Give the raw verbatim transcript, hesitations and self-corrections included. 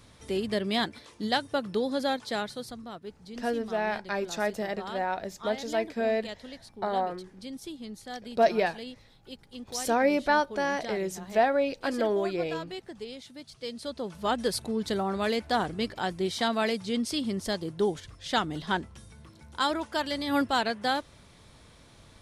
तेई दरमियान लगभग दो हज़ार चार सौ संभावित जिनसी मामलों I tried to edit it out as much as I could. Um, but yeah, sorry about that. It is very annoying. ਦੇਸ਼ ਵਿੱਚ ਤਿੰਨ ਸੌ ਤੋਂ ਵੱਧ ਸਕੂਲ ਚਲਾਉਣ ਵਾਲੇ ਧਾਰਮਿਕ ਆਦੇਸ਼ਾਂ ਵਾਲੇ ਜਿਨਸੀ ਹਿੰਸਾ ਦੇ ਦੋਸ਼ ਸ਼ਾਮਿਲ ਹਨ। ਆਓ ਰੁਕ ਕਰ ਲੈਨੇ ਹੁਣ ਭਾਰਤ ਦਾ